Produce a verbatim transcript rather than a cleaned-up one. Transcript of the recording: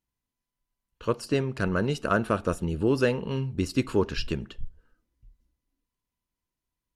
Trotzdem kann man nicht einfach das Niveau senken, bis die Quote stimmt.